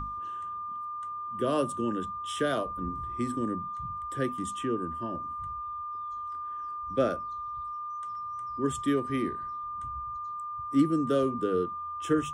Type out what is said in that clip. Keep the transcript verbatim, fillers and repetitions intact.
God's going to shout and he's going to take his children home. But we're still here. Even though the church